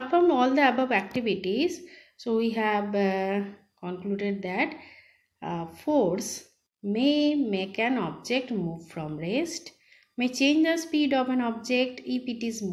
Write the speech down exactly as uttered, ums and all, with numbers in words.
From all the above activities, so we have uh, concluded that uh, force may make an object move from rest, may change the speed of an object if it is